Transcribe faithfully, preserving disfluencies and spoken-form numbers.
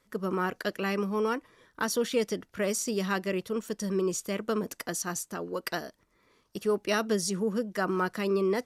ሕግ በማርቀቅ ላይ መሆኗን አሶሺየትድ ፕሬስ የሀገሪቱን ፍትህ ሚኒስቴር በመጥቀስ አስታወቀ። ኢትዮጵያ በዚሁ ሕግ አማካኝነት